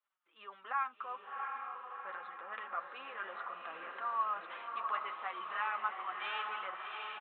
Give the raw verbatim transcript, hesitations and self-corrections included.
y un blanco, pues resulta ser el vampiro, los contagia a todos, y pues está el drama con él y el hermano.